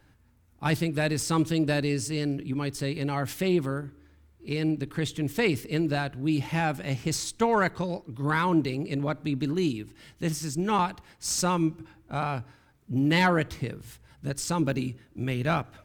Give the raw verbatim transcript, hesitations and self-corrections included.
I think that is something that is in, you might say, in our favor in the Christian faith, in that we have a historical grounding in what we believe. This is not some uh, narrative that somebody made up.